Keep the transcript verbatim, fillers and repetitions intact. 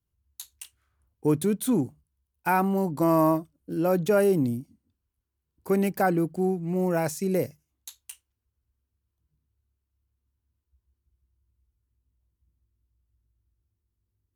òtútù á mú gan-an lọ́jọ́ òní kóníkálukú múra sílẹ̀.